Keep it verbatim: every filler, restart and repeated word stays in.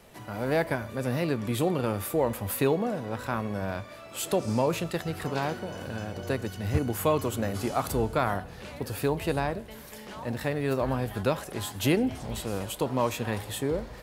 Nou, we werken met een hele bijzondere vorm van filmen. We gaan uh, stop-motion techniek gebruiken. Uh, dat betekent dat je een heleboel foto's neemt die achter elkaar tot een filmpje leiden. En degene die dat allemaal heeft bedacht is Jin, onze stop-motion regisseur.